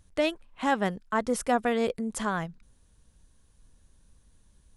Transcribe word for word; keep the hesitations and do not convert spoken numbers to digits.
Thank heaven I discovered it in time.